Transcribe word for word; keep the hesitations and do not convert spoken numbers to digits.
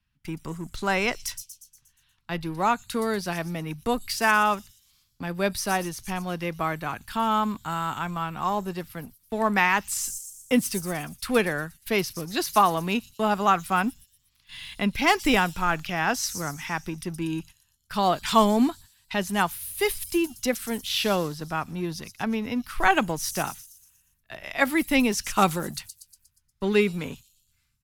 people who play it. I do rock tours. I have many books out. My website is pamela des barres dot com. Uh, I'm on all the different formats, Instagram, Twitter, Facebook. Just follow me. We'll have a lot of fun. And Pantheon Podcasts, where I'm happy to be, call it home, has now fifty different shows about music. I mean, incredible stuff. Everything is covered. Believe me.